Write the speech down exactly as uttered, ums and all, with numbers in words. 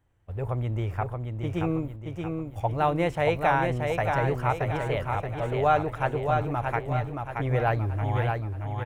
ด้วยความยินดีครับความยินดีจริงจริงของเราเนี่ยใช้การใส่ใจลูกค้าเป็นพิเศษครับเรารู้ว่าลูกค้าทุกคนที่มาพักเนี่ยมีเวลาอยู่น้อย